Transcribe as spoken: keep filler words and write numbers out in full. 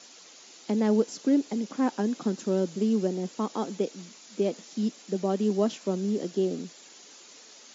And I would scream and cry uncontrollably when I found out that, that he, the body washed from me again.